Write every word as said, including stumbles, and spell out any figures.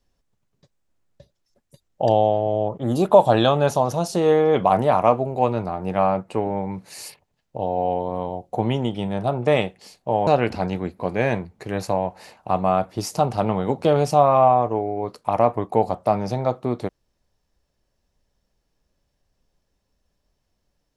어, 인지과 관련해선 사실 많이 알아본 거는 아니라 좀, 어, 고민이기는 한데, 어, 회사를 다니고 있거든. 그래서 아마 비슷한 다른 외국계 회사로 알아볼 것 같다는 생각도